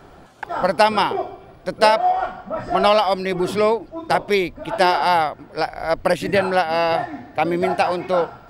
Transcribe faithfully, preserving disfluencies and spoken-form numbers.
Pertama, tetap menolak Omnibus Law, tapi kita uh, Presiden uh, kami minta untuk